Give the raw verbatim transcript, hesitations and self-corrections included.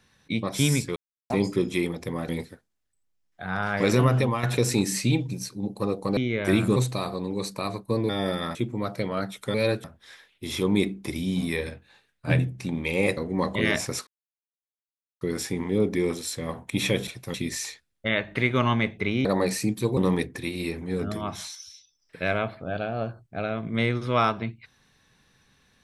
E Nossa, química. eu sempre odiei matemática. Ah, eu Mas é não matemática assim, simples. um- Quando, quando era trigo, eu ia. gostava. Eu não gostava quando era tipo matemática, era tipo, geometria, aritmética, alguma coisa, É, essas coisas assim. Meu Deus do céu, que chatice. é, trigonometria. Era mais simples, econometria, meu Deus. Nossa, era, era, era meio zoado, hein?